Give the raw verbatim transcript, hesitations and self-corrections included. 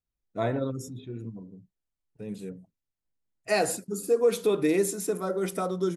Ainda não assistiu de novo. Entendi. É, se você gostou desse, você vai gostar do